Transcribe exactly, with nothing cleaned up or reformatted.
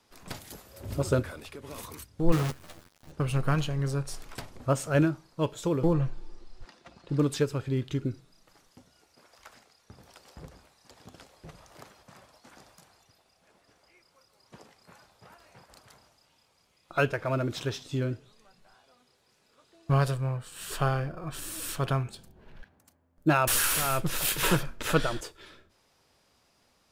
Was denn? Kann ich gebrauchen. Pistole. Habe ich noch gar nicht eingesetzt. Was? Eine? Oh, Pistole. Pistole. Die benutze ich jetzt mal für die Typen. Alter, kann man damit schlecht zielen. Warte mal. Ver verdammt. Na, verdammt.